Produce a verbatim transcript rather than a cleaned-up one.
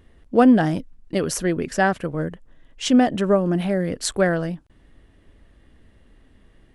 One night, it was three weeks afterward, she met Jerome and Harriet squarely.